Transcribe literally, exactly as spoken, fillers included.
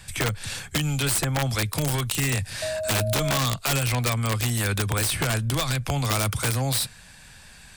que une de ses membres est convoquée demain à la gendarmerie de Bressuire. Elle doit répondre à la présence